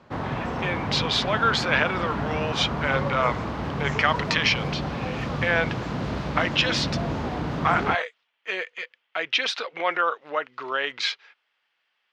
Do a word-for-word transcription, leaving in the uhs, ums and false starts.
And so Slugger's the head of the rules and, um, and competitions. And I just, I, I, it, it, I just wonder what Greg's